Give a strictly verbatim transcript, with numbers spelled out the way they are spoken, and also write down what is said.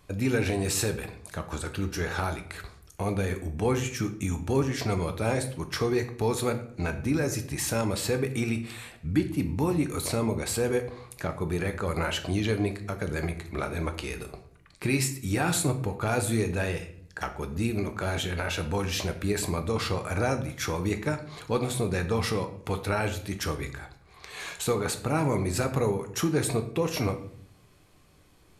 dilaženje sebe, kako zaključuje Halik, onda je u Božiću i u božićnom tajnstvu čovjek pozvan nadilaziti sama sebe ili biti bolji od samoga sebe, kako bi rekao naš književnik, akademik Mladen Makedon. Krist jasno pokazuje da je, kako divno kaže naša božićna pjesma, došao radi čovjeka, odnosno da je došao potražiti čovjeka. Stoga s pravom i zapravo čudesno točno